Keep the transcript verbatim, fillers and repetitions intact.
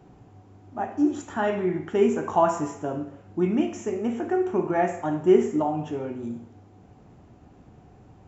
But each time we replace a core system, we make significant progress on this long journey.